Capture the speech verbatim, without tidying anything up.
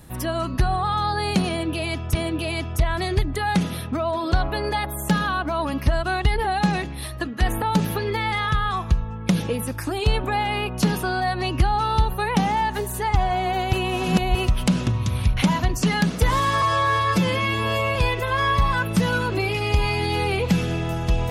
So go all in, get in, get down in the dirt. Roll up in that sorrow and covered in hurt. The best hope for now is a clean break. Just let me go for heaven's sake. Haven't you done